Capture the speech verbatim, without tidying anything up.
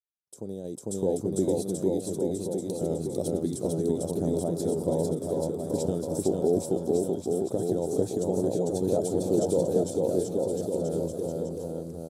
twenty-eight, twenty-eight, the biggest, the biggest, the biggest, biggest, um, that's the biggest one, the biggest campaign so far. Pushing on for football, football, football, cracking on, cracking on, cracking on, captain, full stop, full stop, full stop.